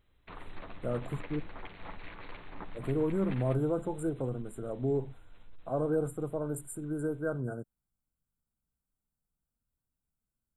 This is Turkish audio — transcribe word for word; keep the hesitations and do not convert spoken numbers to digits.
Ya kutu Atari oynuyorum. Mario'dan çok zevk alırım mesela. Bu araba yarışları falan eskisi gibi zevk vermiyor yani.